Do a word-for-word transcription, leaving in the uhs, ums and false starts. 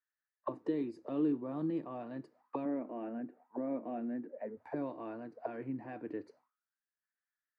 Of these, only Walney Island, Barrow Island, Roe Island and Pearl Island are inhabited.